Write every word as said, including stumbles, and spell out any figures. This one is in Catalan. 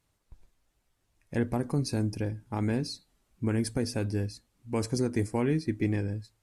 El parc concentra, a més, bonics paisatges, boscos latifolis i pinedes.